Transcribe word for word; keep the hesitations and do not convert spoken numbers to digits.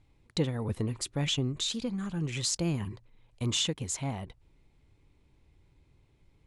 Looked at her with an expression she did not understand and shook his head.